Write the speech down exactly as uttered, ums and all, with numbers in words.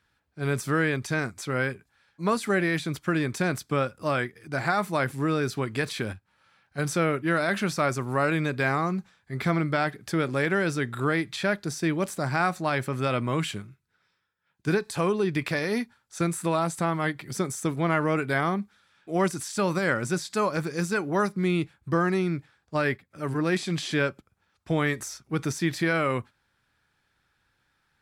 and it's very intense, right? Most radiation's pretty intense, but like the half-life really is what gets you. And so your exercise of writing it down and coming back to it later is a great check to see what's the half-life of that emotion. Did it totally decay since the last time I, since the, when I wrote it down? Or is it still there? Is it still, is it worth me burning like a relationship points with the C T O